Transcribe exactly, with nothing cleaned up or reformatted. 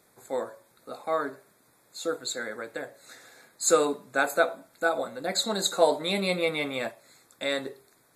for the hard surface area right there. So that's that that one. The next one is called Nya Nya Nya Nya Nya, and